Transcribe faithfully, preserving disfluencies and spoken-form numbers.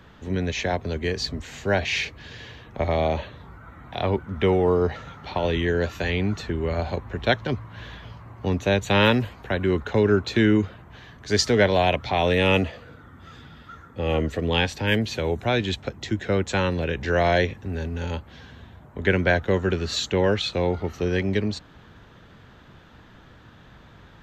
them in the shop and they'll get some fresh uh, outdoor polyurethane to uh, help protect them. Once that's on, probably do a coat or two because I still got a lot of poly on um, from last time. So we'll probably just put two coats on, let it dry, and then uh, we'll get them back over to the store. So hopefully they can get them.